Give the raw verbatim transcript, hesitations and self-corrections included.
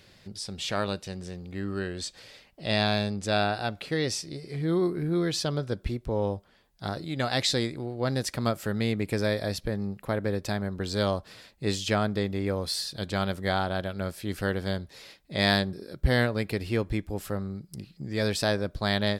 some charlatans and gurus. And uh, I'm curious, who who are some of the people, uh, you know, actually one that's come up for me because I, I spend quite a bit of time in Brazil is John de Dios, a John of God. I don't know if you've heard of him, and apparently could heal people from the other side of the planet.